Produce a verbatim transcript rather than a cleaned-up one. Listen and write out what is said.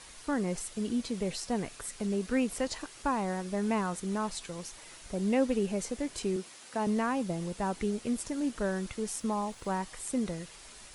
furnace in each of their stomachs, and they breathe such hot fire out of their mouths and nostrils that nobody has hitherto gone nigh them without being instantly burned to a small black cinder.